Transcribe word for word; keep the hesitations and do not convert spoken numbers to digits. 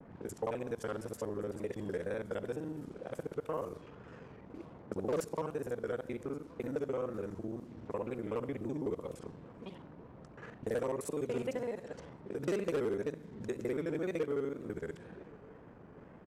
It's fine if fans of football is getting there. That doesn't affect at all. The worst part is that there are people in the government who probably will not be doing work also. They are also, they will take away with it. They will take away with it.